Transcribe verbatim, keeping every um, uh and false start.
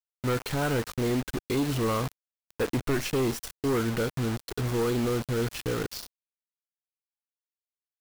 Mercader claimed to AgeLaw that he purchased forged documents to avoid military service.